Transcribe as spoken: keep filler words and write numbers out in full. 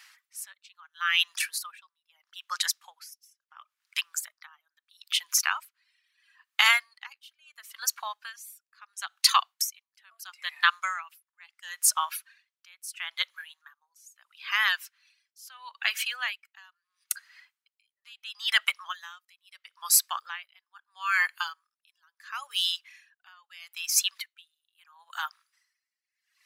searching online through social media, and people just post about things that die on the beach and stuff. And actually, the finless porpoise comes up tops in terms of the number of records of dead stranded marine mammals that we have. So I feel like um, they, they need a bit more love, they need a bit more spotlight, and what more um, in Langkawi, uh, where they seem to be, you know, um,